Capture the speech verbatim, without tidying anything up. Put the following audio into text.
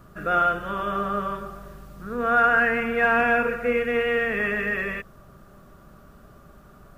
Bana